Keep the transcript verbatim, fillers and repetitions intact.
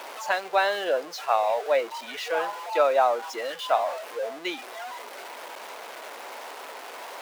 参观人潮未提升，就要减少人力。